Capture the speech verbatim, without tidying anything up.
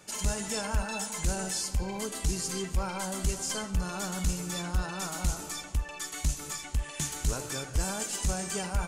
Моя Господь изливается на меня. Благодать Твоя